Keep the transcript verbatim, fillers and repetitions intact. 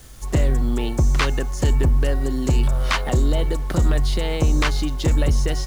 Staring me, pulled up to the Beverly. I let her put my chain on, she drip like Cecily.